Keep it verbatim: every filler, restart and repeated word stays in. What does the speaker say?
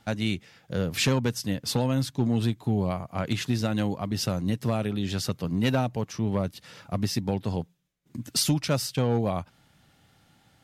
radi všeobecne slovenskú muziku a, a išli za ňou, aby sa netvárili, že sa to nedá počúvať, aby si bol toho súčasťou a